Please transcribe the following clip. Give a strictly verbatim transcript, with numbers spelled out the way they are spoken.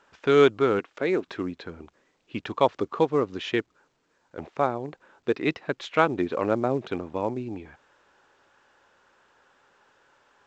The third bird failed to return. He took off the cover of the ship and found that it had stranded on a mountain of Armenia.